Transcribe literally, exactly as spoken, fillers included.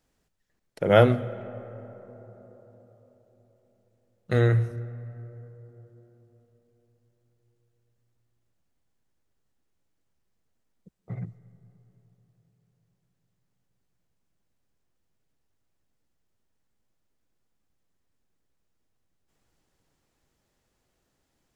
تمام. امم.